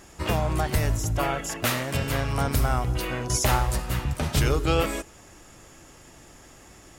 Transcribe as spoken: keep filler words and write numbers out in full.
Oh, my head starts spinning and my mouth turns sour. Sugar.